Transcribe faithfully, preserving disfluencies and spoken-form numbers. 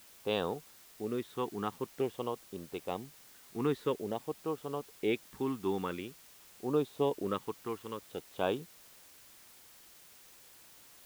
তেওঁ ঊনৈছশ ঊনসত্তৰ চনত ইন্তেকাম, ঊনৈছশ ঊনসত্তৰ চনত এক ফুল দো মালি, ঊনৈছশ ঊনসত্তৰ চনত সচ্চাই,